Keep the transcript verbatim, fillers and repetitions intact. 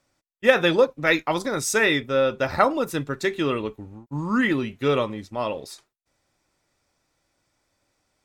Yeah, they look, they, I was going to say, the, the helmets in particular look really good on these models.